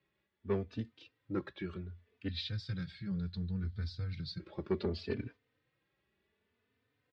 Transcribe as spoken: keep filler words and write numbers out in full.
Benthique, nocturne, il chasse à l'affût en attendant le passage de ses proies potentielles.